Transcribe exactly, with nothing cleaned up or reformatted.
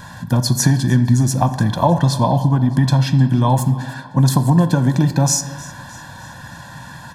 Dazu zählte eben dieses Update auch, das war auch über die Beta-Schiene gelaufen. Und es verwundert ja wirklich, dass